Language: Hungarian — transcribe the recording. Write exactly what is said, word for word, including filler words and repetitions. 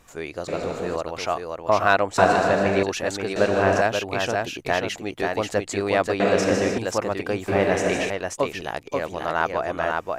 főigazgató főorvosa. A háromszázötven milliós eszközberuházás és a digitális műtő koncepciójába illeszkedő informatikai fejlesztés a világ élvonalába emelába